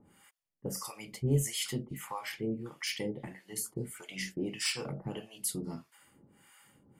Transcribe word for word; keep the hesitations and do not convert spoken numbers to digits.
Das Komitee sichtet die Vorschläge und stellt eine Liste für die Schwedische Akademie zusammen.